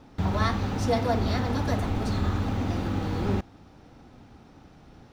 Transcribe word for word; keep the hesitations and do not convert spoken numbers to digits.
เพราะว่าเชื้อตัวนี้มันก็เกิดจากผู้ชาย